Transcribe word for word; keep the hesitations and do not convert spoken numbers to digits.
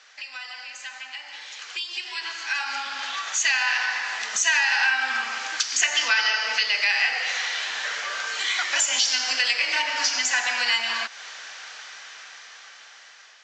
Niwala kayo sa akin at thank you po um, sa sa um, sa tiwala po talaga at pasensya na po talaga. Dami ko sinasabi mula nung